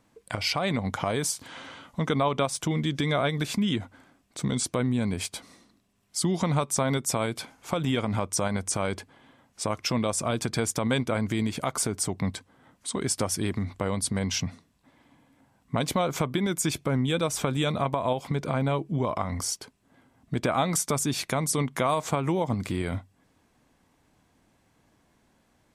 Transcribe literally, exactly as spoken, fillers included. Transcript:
Erscheinung heiß. Und genau das tun die Dinge eigentlich nie. Zumindest bei mir nicht. Suchen hat seine Zeit, verlieren hat seine Zeit, sagt schon das Alte Testament ein wenig achselzuckend. So ist das eben bei uns Menschen. Manchmal verbindet sich bei mir das Verlieren aber auch mit einer Urangst. Mit der Angst, dass ich ganz und gar verloren gehe.